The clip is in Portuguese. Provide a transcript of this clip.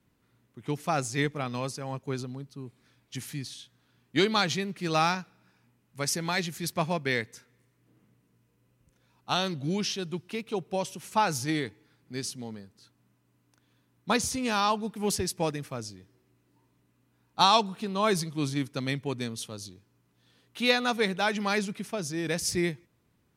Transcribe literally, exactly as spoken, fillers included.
Porque o fazer para nós é uma coisa muito difícil. E eu imagino que lá vai ser mais difícil para a Roberta. A angústia do que, que eu posso fazer nesse momento. Mas sim, há algo que vocês podem fazer. Há algo que nós, inclusive, também podemos fazer. Que é, na verdade, mais do que fazer, é ser.